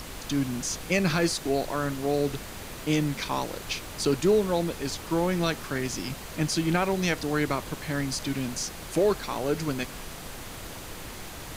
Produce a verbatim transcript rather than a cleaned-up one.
students in high school are enrolled in college. So dual enrollment is growing like crazy. And so you not only have to worry about preparing students for college when they